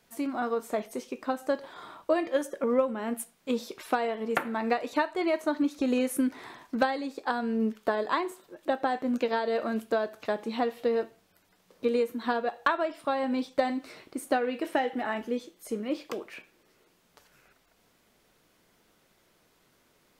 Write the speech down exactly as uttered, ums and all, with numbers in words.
sieben Euro sechzig gekostet und ist Romance. Ich feiere diesen Manga. Ich habe den jetzt noch nicht gelesen, weil ich am ähm, Teil eins dabei bin gerade und dort gerade die Hälfte gelesen habe. Aber ich freue mich, denn die Story gefällt mir eigentlich ziemlich gut.